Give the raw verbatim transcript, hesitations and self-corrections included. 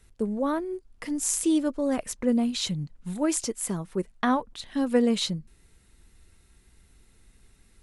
The one conceivable explanation voiced itself without her volition.